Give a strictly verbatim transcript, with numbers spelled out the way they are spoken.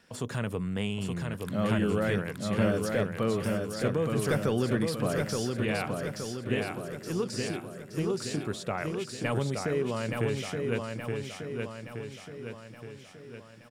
also kind of a main, also kind of a oh, kind of right. appearance. Oh, yeah, it's got both. Yeah, it's got both. It's got the Liberty spikes. It's got the Liberty yeah. spikes. It's got the Liberty yeah. spikes. It looks, yeah. they look super stylish. Now, when we say lionfish, now when we say lionfish, that